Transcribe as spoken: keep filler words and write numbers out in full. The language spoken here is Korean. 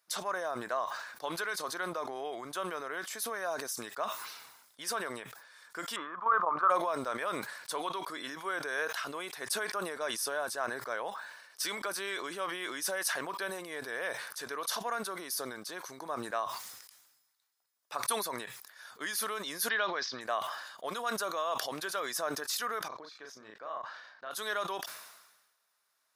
처벌해야 합니다. 범죄를 저지른다고 운전면허를 취소해야 하겠습니까? 이선영님, 극히 일부의 범죄라고 한다면 적어도 그 일부에 대해 단호히 대처했던 예가 있어야 하지 않을까요? 지금까지 의협이 의사의 잘못된 행위에 대해 제대로 처벌한 적이 있었는지 궁금합니다. 박종성님, 의술은 인술이라고 했습니다. 어느 환자가 범죄자 의사한테 치료를 받고 싶겠습니까? 나중에라도